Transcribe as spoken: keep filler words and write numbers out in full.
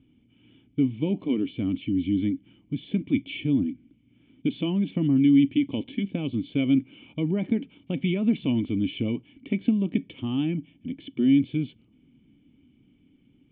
The vocoder sound she was using was simply chilling. The song is from her new E P called two thousand seven, a record, like the other songs on the show, takes a look at time and experiences